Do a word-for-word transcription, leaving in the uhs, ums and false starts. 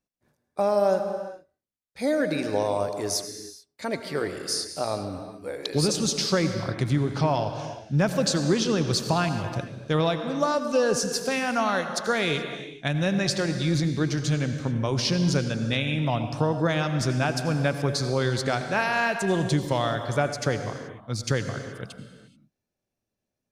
Uh, parody law is kind of curious. Um, well, this was trademark, if you recall. Netflix originally was fine with it. They were like, we love this, it's fan art, it's great. And then they started using Bridgerton in promotions and the name on programs, and that's when Netflix's lawyers got, that's a little too far, because that's trademark. It was a trademark infringement.